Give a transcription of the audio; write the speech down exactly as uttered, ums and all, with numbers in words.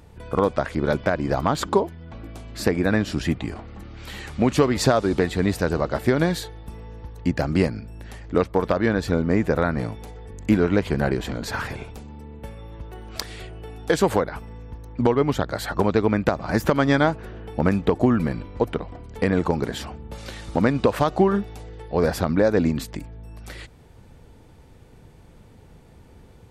Rota, Gibraltar y Damasco seguirán en su sitio. Mucho visado y pensionistas de vacaciones, y también los portaaviones en el Mediterráneo y los legionarios en el Sahel. Eso fuera. Volvemos a casa, como te comentaba. Esta mañana, momento culmen, otro, en el Congreso. Momento facul o de asamblea del I N S T I.